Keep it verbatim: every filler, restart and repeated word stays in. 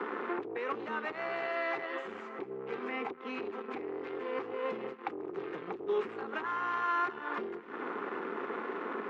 Pero ya ves que me equivoqué. Todos sabrán